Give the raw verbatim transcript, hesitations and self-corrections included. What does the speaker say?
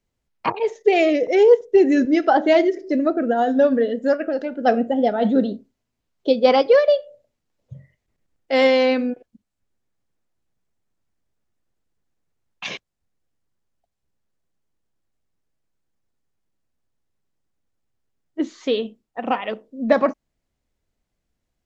Este, este, Dios mío, hace años que yo no me acordaba el nombre. Solo recuerdo que el protagonista se llama Yuri. Que ya era Yuri. Em, sí, raro. De por